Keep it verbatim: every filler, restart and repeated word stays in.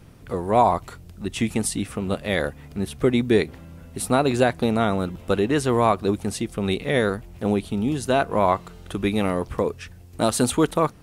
a rock that you can see from the air, and it's pretty big. It's not exactly an island, but it is a rock that we can see from the air, and we can use that rock to begin our approach. Now, since we're talking